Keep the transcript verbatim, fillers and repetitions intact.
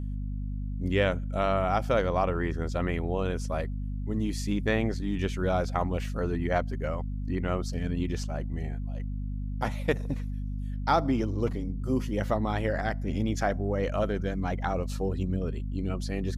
Yeah, uh, I feel like a lot of reasons. I mean, one, it's like when you see things, you just realize how much further you have to go. You know what I'm saying? And you just like, man, like, I, I'd be looking goofy if I'm out here acting any type of way other than like out of full humility. You know what I'm saying? Just